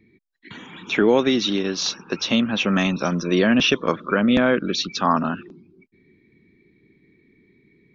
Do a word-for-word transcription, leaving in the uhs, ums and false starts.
Through all these years, the team has remained under the ownership of Gremio Lusitano.